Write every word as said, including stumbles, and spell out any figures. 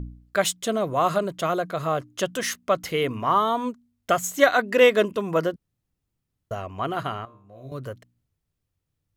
कश्चन वाहनचालकः चतुष्पथे मां तस्य अग्रे गन्तुं वदति तदा मनः मोदते।